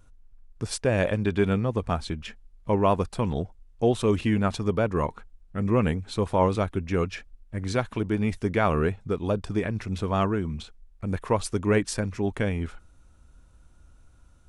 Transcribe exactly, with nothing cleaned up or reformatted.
The stair ended in another passage, or rather tunnel, also hewn out of the bedrock, and running, so far as I could judge, exactly beneath the gallery that led to the entrance of our rooms, and across the great central cave.